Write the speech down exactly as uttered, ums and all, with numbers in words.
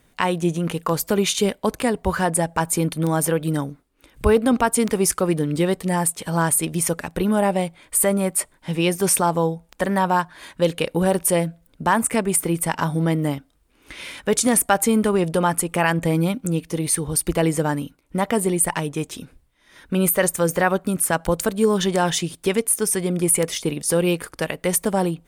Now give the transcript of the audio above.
aj dedinke Kostolište, odkiaľ pochádza pacient nula s rodinou. Po jednom pacientovi s kovidom devätnásť hlási Vysoká pri Morave, Senec, Hviezdoslavov, Trnava, Veľké Uherce, Banská Bystrica a Humenné. Väčšina z pacientov je v domácej karanténe, niektorí sú hospitalizovaní. Nakazili sa aj deti. Ministerstvo zdravotníctva potvrdilo, že ďalších deväťstosedemdesiatštyri vzoriek, ktoré testovali,